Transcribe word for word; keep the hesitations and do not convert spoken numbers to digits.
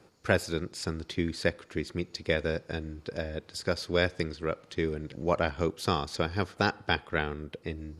presidents and the two secretaries meet together and uh, discuss where things are up to and what our hopes are. So I have that background in